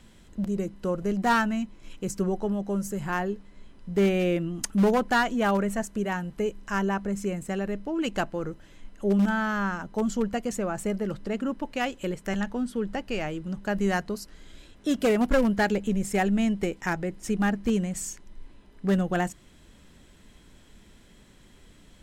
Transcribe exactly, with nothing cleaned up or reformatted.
director del D A M E, estuvo como concejal de Bogotá y ahora es aspirante a la presidencia de la República por una consulta que se va a hacer de los tres grupos que hay. Él está en la consulta, que hay unos candidatos, y queremos preguntarle inicialmente a Betsy Martínez, bueno, ¿cuál es